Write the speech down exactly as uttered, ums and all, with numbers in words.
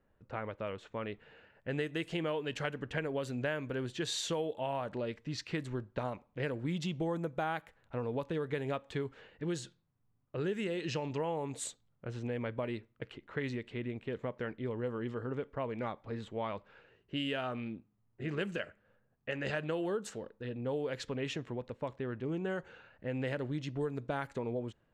the time I thought it was funny. And they, they came out and they tried to pretend it wasn't them, but it was just so odd. Like, these kids were dumb. They had a Ouija board in the back. I don't know what they were getting up to. It was Olivier Gendrons, that's his name, my buddy, a crazy Acadian kid from up there in Eel River. You ever heard of it? Probably not. Place is wild. He um he lived there, and they had no words for it. They had no explanation for what the fuck they were doing there, and they had a Ouija board in the back. Don't know what was